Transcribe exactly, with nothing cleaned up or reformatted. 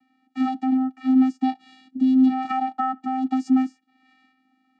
改めまして、リニューアルを発表いたします。